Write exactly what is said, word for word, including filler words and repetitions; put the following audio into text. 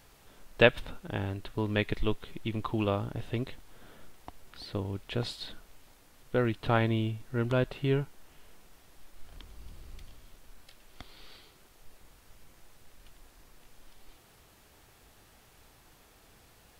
depth and will make it look even cooler, I think. So just very tiny rim light here.